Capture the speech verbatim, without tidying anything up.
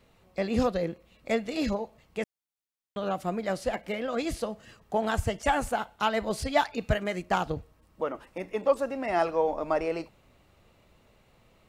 el hijo de él. Él dijo que de la familia, o sea que él lo hizo con acechanza, alevosía y premeditado. Bueno, entonces dime algo, Marieli.